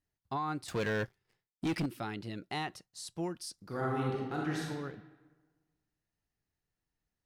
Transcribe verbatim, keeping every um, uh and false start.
On Twitter, you can find him at sportsgrind underscore